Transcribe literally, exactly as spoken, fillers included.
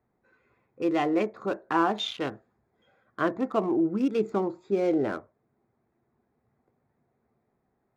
Et la lettre H, un peu comme oui l'essentiel.